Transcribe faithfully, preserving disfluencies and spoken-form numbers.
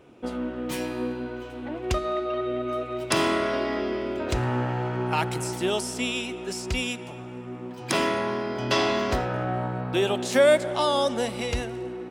I can still see the steeple, little church on the hill.